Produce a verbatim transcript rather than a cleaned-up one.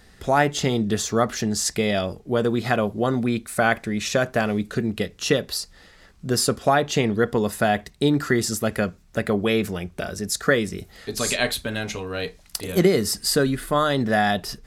supply chain disruption scale, whether we had a one-week factory shutdown and we couldn't get chips, the supply chain ripple effect increases like a like a wavelength does. It's crazy. It's like exponential, right? Yeah. It is. So you find that